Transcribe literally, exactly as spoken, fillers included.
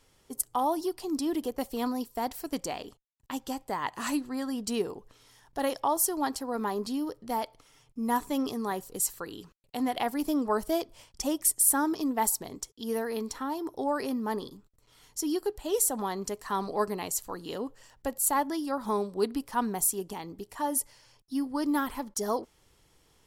It's all you can do to get the family fed for the day. I get that. I really do. But I also want to remind you that nothing in life is free, and that everything worth it takes some investment, either in time or in money. So you could pay someone to come organize for you, but sadly your home would become messy again because you would not have dealt